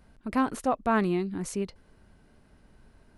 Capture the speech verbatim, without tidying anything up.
I can't stop banning, I said.